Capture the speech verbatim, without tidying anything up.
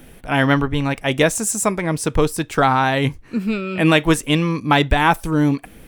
And I remember being like, I guess this is something I'm supposed to try. Mm-hmm. And like was in my bathroom